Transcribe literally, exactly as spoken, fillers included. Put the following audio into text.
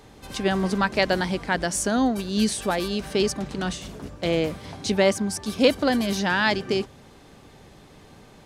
Tivemos uma queda na arrecadação e isso aí fez com que nós é, tivéssemos que replanejar e ter